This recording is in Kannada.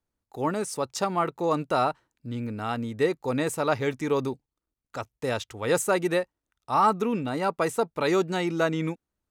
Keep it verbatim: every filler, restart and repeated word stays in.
ಕೋಣೆ ಸ್ವಚ್ಛ ಮಾಡ್ಕೋ ಅಂತ ನಿಂಗ್ ನಾನಿದೇ ಕೊನೇ ಸಲ ಹೇಳ್ತಿರೋದು. ಕತ್ತೆ ಅಷ್ಟ್ ವಯಸ್ಸಾಗಿದೆ, ಆದ್ರೂ ನಯಾಪೈಸೆ ಪ್ರಯೋಜ್ನ ಇಲ್ಲ ನೀನು.